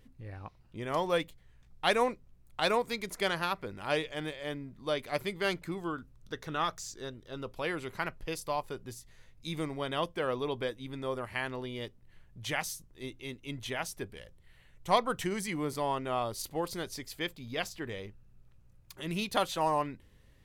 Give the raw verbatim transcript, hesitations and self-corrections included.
Yeah. You know, like I don't I don't think it's going to happen. I and and like I think Vancouver, the Canucks and, and the players are kind of pissed off that this even went out there a little bit, even though they're handling it just in in jest a bit. Todd Bertuzzi was on uh, Sportsnet six fifty yesterday, and he touched on